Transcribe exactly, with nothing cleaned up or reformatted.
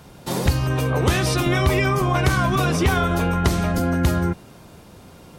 I wish I knew you when I was young.